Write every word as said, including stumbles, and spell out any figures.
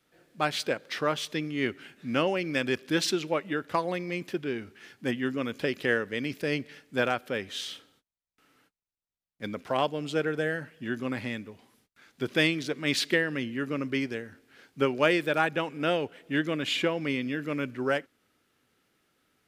by step, trusting you, knowing that if this is what you're calling me to do, that you're going to take care of anything that I face. And the problems that are there, you're going to handle. The things that may scare me, you're going to be there. The way that I don't know, you're going to show me and you're going to direct.